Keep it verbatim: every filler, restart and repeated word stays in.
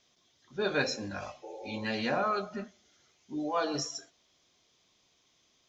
Baba-tneɣ yenna-aɣ-d: Uɣalet!